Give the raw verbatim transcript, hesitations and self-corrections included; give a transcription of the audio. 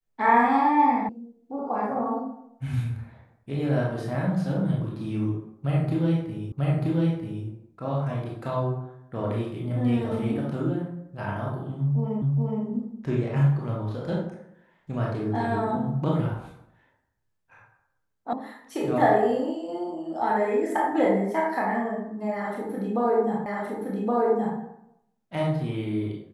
À, vui quá rồi. Kiểu như là buổi sáng sớm hay buổi chiều, mấy năm trước ấy thì mấy năm trước ấy thì có hay đi câu rồi đi kiểu nhâm nhi cà phê các Ừ, thứ á, là nó cũng ừ, ừ. thư giãn, cũng là một sở thích, nhưng mà trừ thì Ờ, cũng bớt rồi. chị Do thấy ở đấy sẵn biển thì chắc khả năng là ngày nào chúng phải đi bơi nhỉ? Nào chúng phải đi bơi nhỉ? em thì